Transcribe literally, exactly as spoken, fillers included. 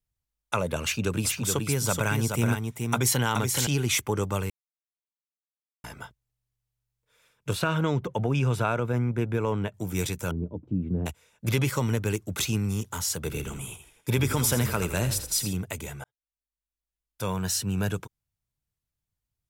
Ale další dobrý způsob je zabránit jim, aby se nám příliš podobali. Dosáhnout obojího zároveň by bylo neuvěřitelně obtížné, kdybychom nebyli upřímní a sebevědomí. Kdybychom se nechali vést svým egem. To nesmíme dopustit.